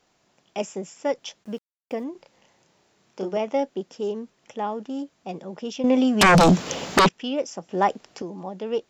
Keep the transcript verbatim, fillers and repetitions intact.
as the surge weakened, the weather became cloudy and occasionally windy, with periods of light to moderate